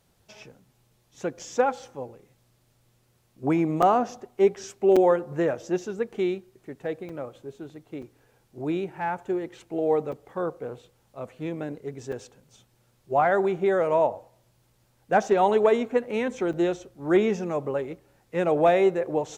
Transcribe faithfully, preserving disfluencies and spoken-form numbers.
successfully, we must explore this. This is the key. If you're taking notes, this is the key. We have to explore the purpose of human existence. Why are we here at all? That's the only way you can answer this reasonably in a way that will